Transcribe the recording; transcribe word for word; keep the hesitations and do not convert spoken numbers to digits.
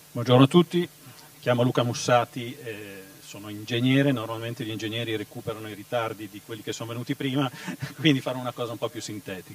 Buongiorno a tutti, mi chiamo Luca Mussati, eh, sono ingegnere, normalmente gli ingegneri recuperano i ritardi di quelli che sono venuti prima, quindi farò una cosa un po' più sintetica.